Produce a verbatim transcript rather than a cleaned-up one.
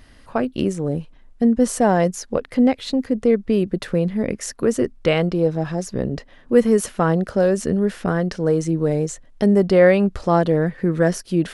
quite easily. And besides, what connection could there be between her exquisite dandy of a husband, with his fine clothes and refined lazy ways, and the daring plodder who rescued